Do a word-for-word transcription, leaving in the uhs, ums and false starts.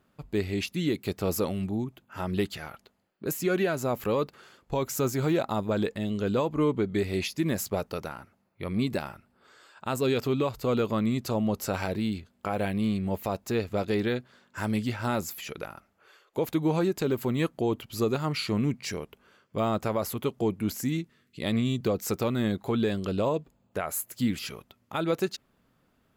بهشتی که تازه اون بود حمله کرد. بسیاری از افراد پاکسازی‌های اول انقلاب رو به بهشتی نسبت دادن یا میدن. از آیت الله طالقانی تا مطهری، قرنی، مفتح و غیره همگی حذف شدن. گفتگوهای تلفنی قطبزاده هم شنود شد و توسط قدوسی یعنی دادستان کل انقلاب دستگیر شد. البته